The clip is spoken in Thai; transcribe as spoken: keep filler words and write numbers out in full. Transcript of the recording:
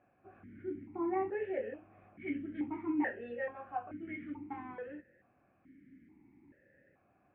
ตอนแรกก็เห็นเห็นคนอื่นเขาทำแบบนี้กันนะคะก็เลยทำตาม